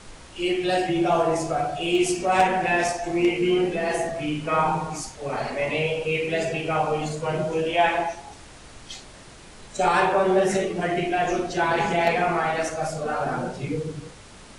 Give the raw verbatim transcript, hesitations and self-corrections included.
a plus b का whole square, a square plus two A B plus b का square. मैंने a plus b का whole square बोल दिया है। चार को अंदर से मल्टीप्लाई, जो चार क्या आएगा माइनस का सोलह बराबर जीरो।